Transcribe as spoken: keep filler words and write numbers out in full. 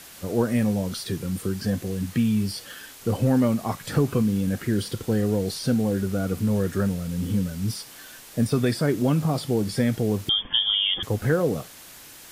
or analogs to them. For example, in bees, the hormone octopamine appears to play a role similar to that of noradrenaline in humans. And so they cite one possible example of parallel.